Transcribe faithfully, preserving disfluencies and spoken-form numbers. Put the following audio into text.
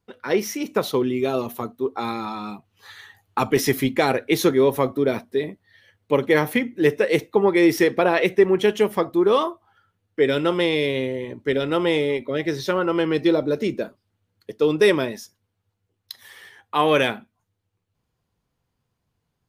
ahí sí estás obligado a, factu- a, a especificar eso que vos facturaste, porque a F I P le está, es como que dice, para, este muchacho facturó, pero no me, pero no me, ¿cómo es que se llama? No me metió la platita. Es todo un tema ese. Ahora,